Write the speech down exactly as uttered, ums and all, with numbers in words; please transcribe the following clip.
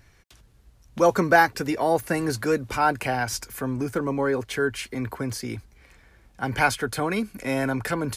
Welcome back to the All Things Good podcast from Luther Memorial Church in Quincy. I'm Pastor Tony, and I'm coming